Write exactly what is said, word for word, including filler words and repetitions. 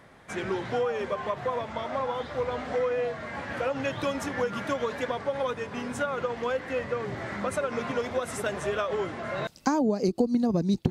C'est le boy, papa, maman, pour l'emboyer. Quand on est tondi pour équiter, papa, on va de binza, donc moi, donc, parce que nous qui nous voit si ça là. Awa et comme il n'a pas mis tout